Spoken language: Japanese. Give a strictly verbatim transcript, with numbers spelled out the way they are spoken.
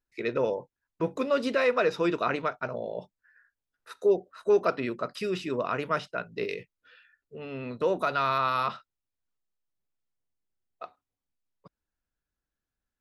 けれど、僕の時代までそういうとこありま、あの、福岡というか九州はありましたんで、うん、どうかな。